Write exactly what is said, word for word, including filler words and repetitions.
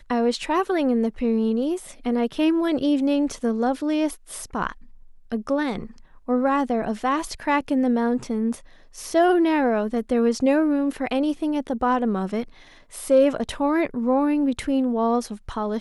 I was traveling in the Pyrenees, and I came one evening to the loveliest spot, a glen, or rather a vast crack in the mountains, so narrow that there was no room for anything at the bottom of it, save a torrent roaring between walls of polished